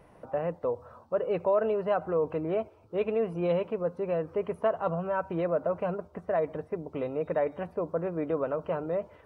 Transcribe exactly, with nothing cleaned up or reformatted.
है तो। और एक और न्यूज़ है आप लोगों के लिए। एक न्यूज़ ये है कि बच्चे कहते हैं कि सर अब हमें आप ये बताओ कि हमें किस राइटर्स की बुक लेनी है, कि राइटर्स के ऊपर भी वीडियो बनाओ कि हमें